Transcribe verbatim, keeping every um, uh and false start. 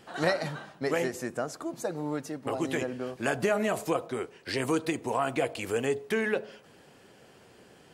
Mais, mais ouais. c'est un scoop, ça, que vous votiez pour bah, Anne écoutez, Hidalgo. La dernière fois que j'ai voté pour un gars qui venait de Tulle,